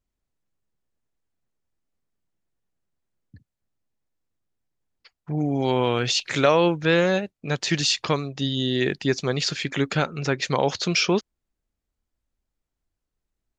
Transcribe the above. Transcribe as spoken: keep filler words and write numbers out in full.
Uh, ich glaube, natürlich kommen die, die jetzt mal nicht so viel Glück hatten, sag ich mal, auch zum Schuss.